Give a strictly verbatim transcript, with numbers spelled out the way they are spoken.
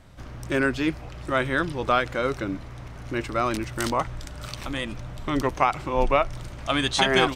energy right here, a little Diet Coke and Nature Valley Nutrigrain bar. I mean, I'm gonna go pot for a little bit. I mean, the chip in